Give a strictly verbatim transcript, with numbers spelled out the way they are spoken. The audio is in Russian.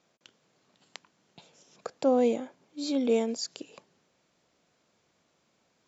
кто я зеленский